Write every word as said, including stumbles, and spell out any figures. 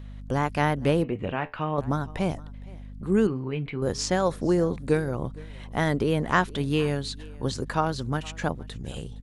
black-eyed baby that I called my pet grew into a self-willed girl, and in after years was the cause of much trouble to me.